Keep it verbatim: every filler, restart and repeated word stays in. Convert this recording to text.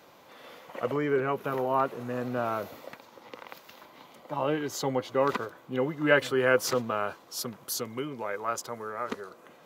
I believe it helped out a lot. And then, uh, oh, it's so much darker. You know, we, we actually had some uh, some some moonlight last time we were out here.